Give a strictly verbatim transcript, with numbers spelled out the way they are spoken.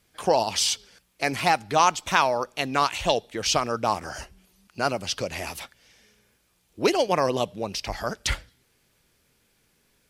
cross and have God's power and not help your son or daughter. None of us could have. We don't want our loved ones to hurt.